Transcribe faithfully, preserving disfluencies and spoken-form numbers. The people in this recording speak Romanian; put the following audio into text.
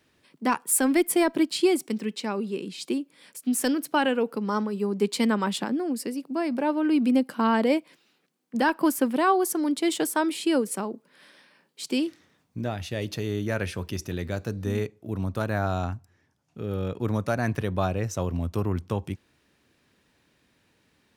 Dar să înveți să-i apreciezi pentru ce au ei, știi? Să nu-ți pară rău că, mamă, eu de ce n-am așa? Nu, să zic, băi, bravo lui, bine că are. Dacă o să vreau, o să muncesc și o să am și eu, sau, știi? Da, și aici e iarăși o chestie legată de următoarea, uh, următoarea întrebare sau următorul topic.